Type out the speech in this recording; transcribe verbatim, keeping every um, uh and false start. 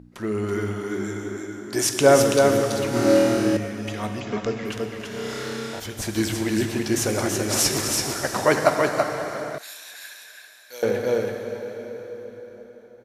d'esclaves, des pyramides, mais pas du tout, pas du tout. En fait, c'est des ouvriers qui étaient salariés, c'est incroyable.